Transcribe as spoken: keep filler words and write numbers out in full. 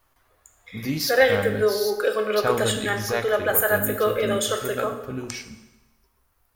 These Zer egiten dugu guk tell them egunerokotasunean kultura exactly what they need plazaratzeko to do edo to sortzeko? prevent pollution.